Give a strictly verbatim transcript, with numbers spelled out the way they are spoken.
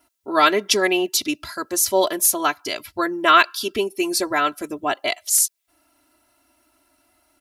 We're on a journey to be purposeful and selective. We're not keeping things around for the what ifs.